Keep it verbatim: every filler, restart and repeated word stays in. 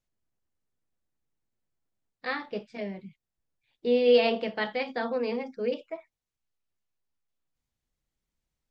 Ah, qué chévere. ¿Y en qué parte de Estados Unidos estuviste?